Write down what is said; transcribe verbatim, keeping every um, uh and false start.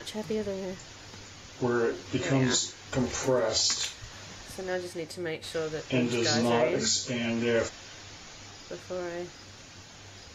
Much happier than where it becomes compressed. So now I just need to make sure that and does not expand there before I